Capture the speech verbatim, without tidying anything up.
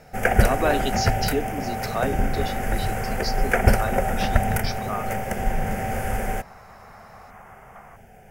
Dabei rezitierten sie drei unterschiedliche Texte in drei verschiedenen Sprachen.